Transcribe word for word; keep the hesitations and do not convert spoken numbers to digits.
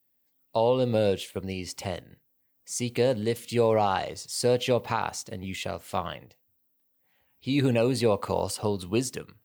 All emerged from these ten. Seeker, lift your eyes, search your past, and you shall find. He who knows your course holds wisdom,